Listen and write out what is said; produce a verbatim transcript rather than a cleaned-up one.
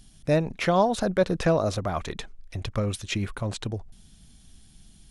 "Then Charles had better tell us about it," interposed the Chief Constable.